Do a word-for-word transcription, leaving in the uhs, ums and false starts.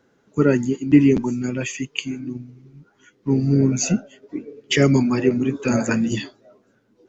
yakoranye indirimbo na Rafiki n'umuhanzi w'icyamamare muri Tanzania.